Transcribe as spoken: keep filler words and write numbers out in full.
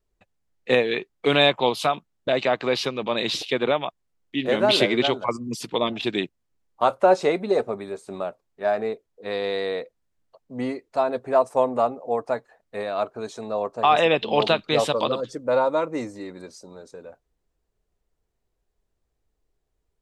Ee, ön ayak olsam belki arkadaşlarım da bana eşlik eder ama bilmiyorum, bir Ederler, şekilde çok ederler. fazla nasip olan bir şey değil. Hatta şey bile yapabilirsin Mert. Yani e, bir tane platformdan ortak e, arkadaşınla ortak Aa evet, hesaplı olduğu ortak bir hesap platformdan alıp açıp beraber de izleyebilirsin mesela.